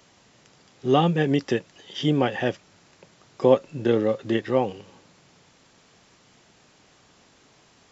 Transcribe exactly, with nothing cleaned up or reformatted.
Lam admitted he might have got the date wrong